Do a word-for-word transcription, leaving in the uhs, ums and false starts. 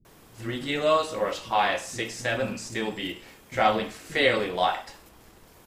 three kilos or as high as six, seven and still be traveling fairly light.